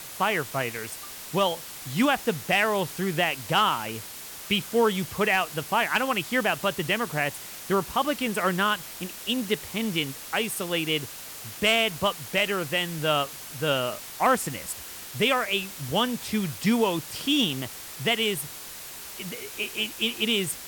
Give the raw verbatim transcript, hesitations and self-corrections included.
firefighters. Well, you have to barrel through that guy before you put out the fire. I don't want to hear about but the Democrats. The Republicans are not an independent, isolated, bad but better than the the arsonist. They are a one two duo team that is, it, it, it, it is